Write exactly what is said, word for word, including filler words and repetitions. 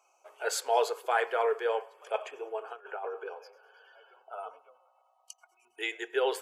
as small as a five dollar bill up to the one hundred dollar bills. Um, the, the bills